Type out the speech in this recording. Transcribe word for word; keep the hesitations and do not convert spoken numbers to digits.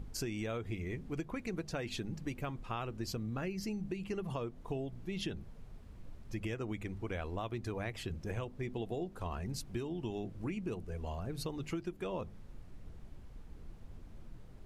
C E O here with a quick invitation to become part of this amazing beacon of hope called Vision. Together we can put our love into action to help people of all kinds build or rebuild their lives on the truth of God.